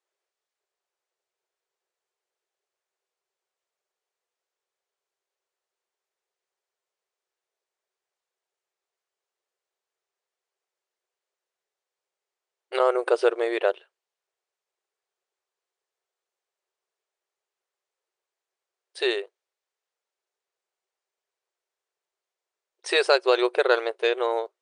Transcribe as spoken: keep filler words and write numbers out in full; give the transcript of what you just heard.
No, nunca hacerme viral. Sí, sí, exacto, algo que realmente no